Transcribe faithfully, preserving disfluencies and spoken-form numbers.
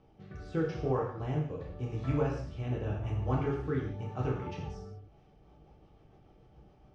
Search for Landbook in the U S, Canada, and Wonder Free in other regions.